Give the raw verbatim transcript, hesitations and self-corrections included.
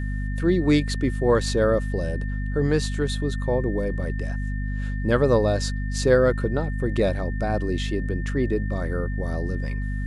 Three weeks before Sarah fled, her mistress was called away by death. Nevertheless, Sarah could not forget how badly she had been treated by her while living.